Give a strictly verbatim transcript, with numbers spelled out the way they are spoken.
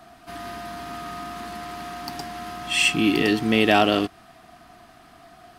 She is made out of